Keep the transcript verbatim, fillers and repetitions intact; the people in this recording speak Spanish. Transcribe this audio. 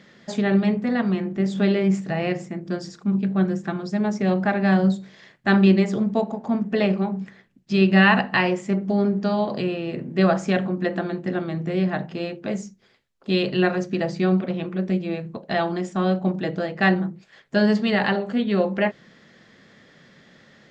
Finalmente la mente suele distraerse, entonces como que cuando estamos demasiado cargados, también es un poco complejo llegar a ese punto eh, de vaciar completamente la mente, dejar que pues que la respiración, por ejemplo, te lleve co- a un estado de completo de calma. Entonces, mira, algo que yo